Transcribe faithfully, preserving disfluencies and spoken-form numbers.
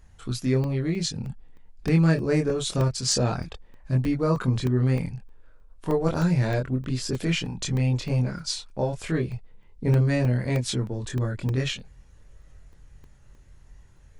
was the only reason, they might lay those thoughts aside and be welcome to remain, for what I had would be sufficient to maintain us, all three, in a manner answerable to our condition.